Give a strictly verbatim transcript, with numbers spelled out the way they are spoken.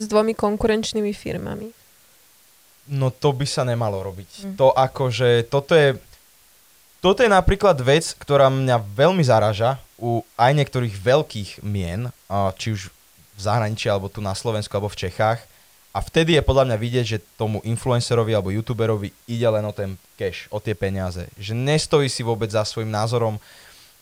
s dvomi konkurenčnými firmami. No to by sa nemalo robiť. Mm. To akože, toto je, toto je napríklad vec, ktorá mňa veľmi zaraža u aj niektorých veľkých mien, či už v zahraničí, alebo tu na Slovensku, alebo v Čechách. A vtedy je podľa mňa vidieť, že tomu influencerovi alebo youtuberovi ide len o ten cash, o tie peniaze. Že nestojí si vôbec za svojím názorom,